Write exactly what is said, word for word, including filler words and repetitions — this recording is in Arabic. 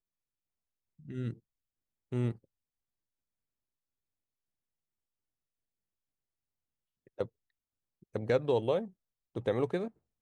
مم. مم. طب طب بجد والله انتوا بتعملوا كده؟